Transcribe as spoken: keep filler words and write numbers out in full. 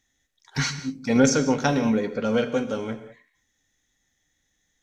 Que no estoy con Honeyblade, pero a ver, cuéntame.